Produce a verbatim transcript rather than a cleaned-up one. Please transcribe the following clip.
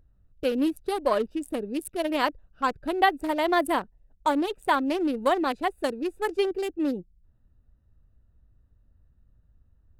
टेनिसच्या बॉलची सर्व्हिस करण्यात हातखंडाच झालाय माझा. अनेक सामने निव्वळ माझ्या सर्व्हिसवर जिंकलेत मी.